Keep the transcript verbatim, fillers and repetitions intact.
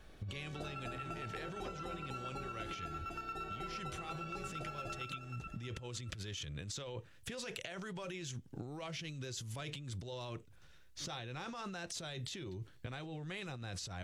gambling, and, and if everyone's running in one direction, you should probably think about taking the opposing position. And so it feels like everybody's rushing this Vikings blowout side. And I'm on that side too, and I will remain on that side.